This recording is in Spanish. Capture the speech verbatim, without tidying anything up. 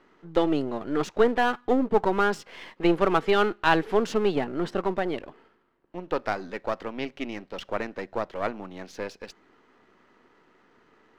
domingo. Nos cuenta un poco más de información Alfonso Millán, nuestro compañero. Un total de cuatro mil quinientos cuarenta y cuatro almunienses